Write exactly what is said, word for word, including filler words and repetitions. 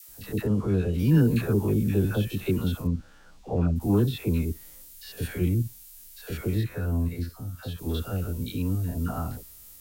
til den ryger der lige ned en kategori i velfærdssystemet, som, hvor man burde tænke, selvfølgelig, selvfølgelig skal der nogle ekstra ressourcer eller den ene eller anden art